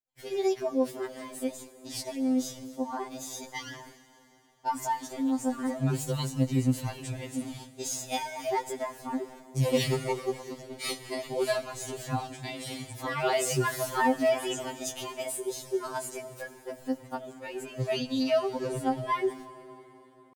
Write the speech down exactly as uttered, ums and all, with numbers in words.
Federico Hofmann heiße ich. Ich stelle mich vor, ich, äh, was soll ich denn noch sagen? Machst du was mit diesem Fall, Tracy? Ich, äh, hörte davon. Oder machst du Frau Tracy? Nein, ich mache Frau Tracy und ich kenne es nicht nur aus dem Crazy Radio, sondern